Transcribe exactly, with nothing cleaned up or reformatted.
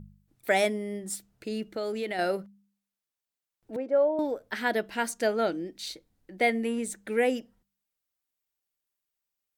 friends, people, you know. We'd all had a pasta lunch, then these great